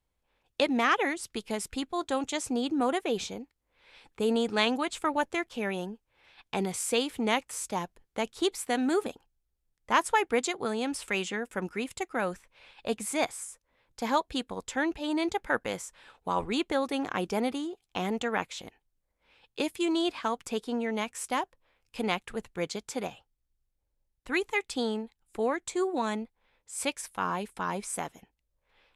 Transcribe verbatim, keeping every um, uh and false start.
It matters because people don't just need motivation. They need language for what they're carrying and a safe next step that keeps them moving. That's why Bridget Williams Fraser from Grief to Growth exists to help people turn pain into purpose while rebuilding identity and direction. If you need help taking your next step, connect with Bridget today. three one three, four two one, six five five seven.